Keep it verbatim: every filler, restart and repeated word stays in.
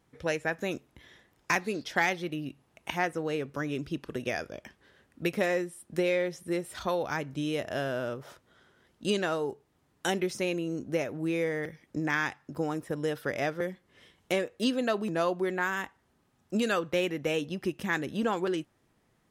place. I think, I think tragedy has a way of bringing people together, because there's this whole idea of, you know, understanding that we're not going to live forever. And even though we know we're not, you know, day to day, you could kind of, you don't really